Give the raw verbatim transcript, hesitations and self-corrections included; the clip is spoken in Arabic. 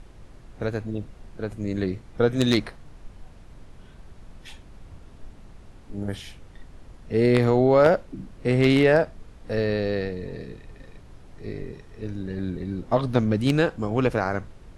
ثلاثة اتنين. ثلاثة اتنين ليه؟ ثلاثة اتنين ليك. مش ايه هو ايه هي آه... آه... ال... ال... الأقدم مدينة مأهولة في العالم؟